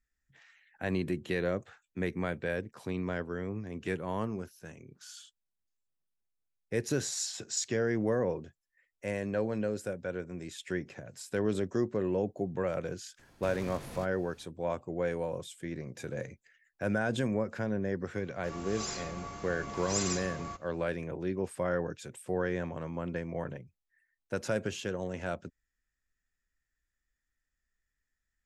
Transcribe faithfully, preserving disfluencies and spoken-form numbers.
I need to get up, make my bed, clean my room, and get on with things. It's a s- scary world, and no one knows that better than these street cats. There was a group of local brothers lighting off fireworks a block away while I was feeding today. Imagine what kind of neighborhood I live in where grown men are lighting illegal fireworks at four a.m. on a Monday morning. That type of shit only happens